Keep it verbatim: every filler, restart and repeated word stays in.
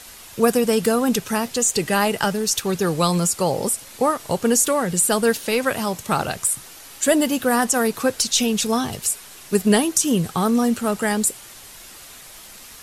Whether they go into practice to guide others toward their wellness goals or open a store to sell their favorite health products, Trinity grads are equipped to change lives with nineteen online programs